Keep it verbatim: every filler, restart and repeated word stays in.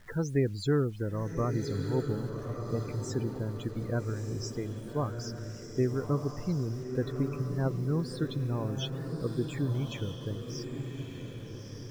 Because they observed that all bodies are mobile, and considered them to be ever in a state of flux, they were of opinion that we can have no certain knowledge of the true nature of things.